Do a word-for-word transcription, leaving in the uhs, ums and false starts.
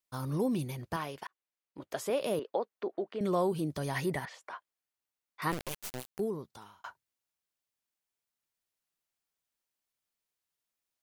On luminen päivä, mutta se ei Ottu Ukin louhintoja hidasta. Hän etsii kultaa.